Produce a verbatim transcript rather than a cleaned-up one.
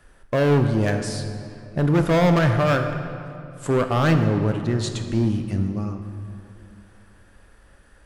Oh, yes, and with all my heart, for I know what it is to be in love.